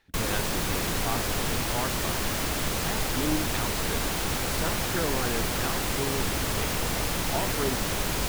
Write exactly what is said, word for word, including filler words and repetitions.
As became possible in part by Half Moon Outfitters, South Carolina's outdoor retailer, offering